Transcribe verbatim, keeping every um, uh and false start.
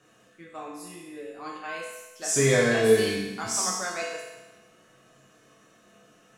plus vendu euh, en Grèce. C'est euh, un Summer Craft avec